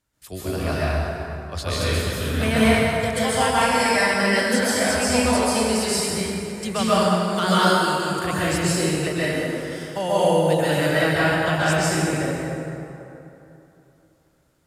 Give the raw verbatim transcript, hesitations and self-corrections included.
Fru eller herre. Og så... Men jeg, jeg tror bare, at jeg er nødt til at tænke over ting, hvis de var meget, meget omkring krigsbestilling blandt andet. Og, eller hvad der er, der er bestilling blandt andet.